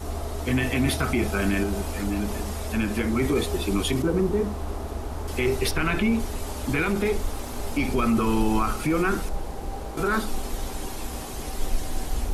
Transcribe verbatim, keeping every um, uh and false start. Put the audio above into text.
en, en esta pieza, en el, en, el, en el triangulito este, sino simplemente eh, están aquí delante y cuando accionan atrás